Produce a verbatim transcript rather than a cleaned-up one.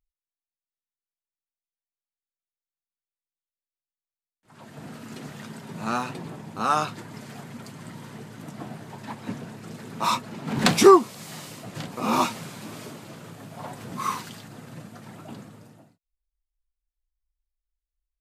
Ah, ah. Ah, Drew! Ah.